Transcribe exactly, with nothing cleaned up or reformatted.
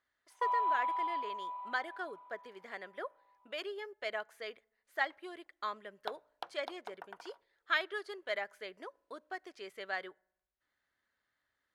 ప్రస్తుతం వాడుకలో లేని మరొక ఉత్పత్తి విధానంలో బేరియం పెరాక్సైడ్ సల్ఫ్యూరిక్ ఆమ్లంతో చర్య జరిపించి హైడ్రోజన్ పెరాక్సైడ్ను ఉత్పత్తి చేసేవారు.